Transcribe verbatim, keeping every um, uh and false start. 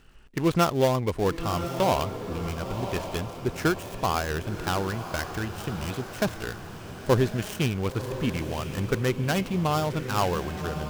It was not long before Tom saw, looming up in the distance, the church spires and towering factory chimneys of Chester, for his machine was a speedy one and could make ninety miles an hour when driven.